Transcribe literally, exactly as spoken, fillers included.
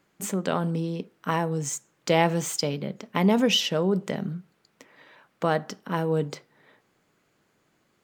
canceled on me, I was devastated. I never showed them, but I would